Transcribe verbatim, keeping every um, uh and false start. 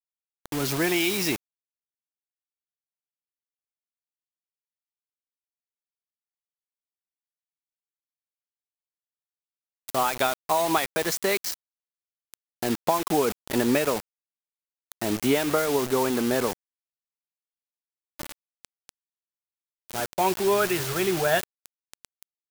It was really easy. So I got all my feather sticks and punkwood in the middle, and the ember will go in the middle. My punkwood is really wet,